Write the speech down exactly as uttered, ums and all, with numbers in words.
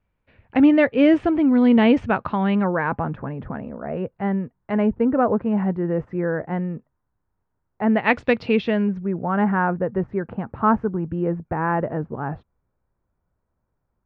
I mean, there is something really nice about calling a wrap on twenty twenty, right? And and I think about looking ahead to this year and and the expectations we want to have that this year can't possibly be as bad as last